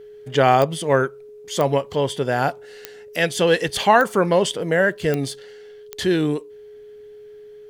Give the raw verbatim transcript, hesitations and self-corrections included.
jobs or somewhat close to that. And so it's hard for most Americans to